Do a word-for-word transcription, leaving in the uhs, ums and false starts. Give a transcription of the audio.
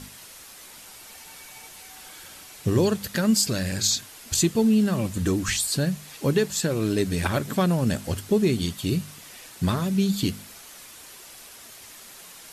Lord kancléř připomínal v doušce, odepřel-li by Harquanone odpověděti, má býti